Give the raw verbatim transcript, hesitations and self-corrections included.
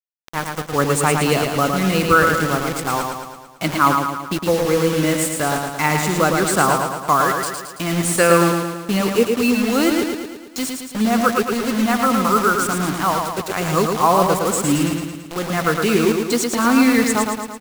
before, this idea of love your neighbor as you love yourself, and how people really miss the as you love yourself part. And so, you know, if we would just never, if we would never murder someone else, which I hope all of us listening would never do, just value yourself